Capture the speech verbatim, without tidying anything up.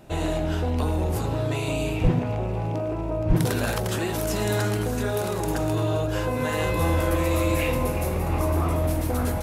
over me, like drifting through